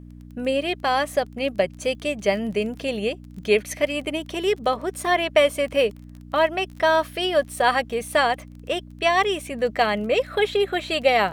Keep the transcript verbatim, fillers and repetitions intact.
मेरे पास अपने बच्चे के जन्मदिन के लिए गिफ्ट्स खरीदने के लिए बहुत सारे पैसे थे और मैं काफी उत्साह के साथ एक प्यारी सी दुकान में खुशी खुशी गया।